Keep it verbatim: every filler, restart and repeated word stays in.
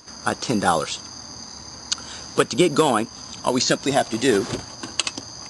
uh, ten dollars. But to get going, all we simply have to do